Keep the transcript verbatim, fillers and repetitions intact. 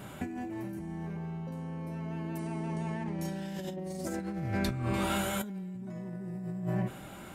Sentuhanmu